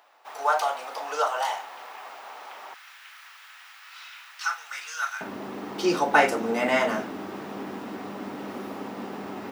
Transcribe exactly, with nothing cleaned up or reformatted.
กูว่าตอนนี้มันต้องเลือกแล้วแหละถ้ามึงไม่เลือกอ่ะพี่เขาไปจากมึงแน่ๆนะ